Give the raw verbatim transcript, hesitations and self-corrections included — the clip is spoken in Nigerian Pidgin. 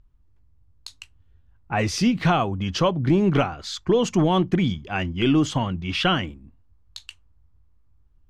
I see cow dey chop green grass close to one tree and yellow sun dey shine.